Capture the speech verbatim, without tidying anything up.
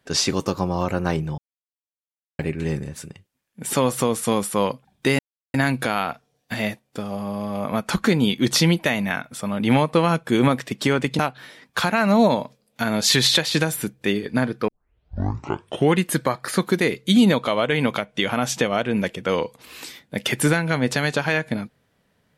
仕事が回らないのやれる例のやつね。そうそうそうそう。で、なんか、えー、っと、まあ、特にうちみたいな、そのリモートワークうまく適用できたからの、あの、出社しだすっていうなると、効率爆速でいいのか悪いのかっていう話ではあるんだけど、決断がめちゃめちゃ早くなっ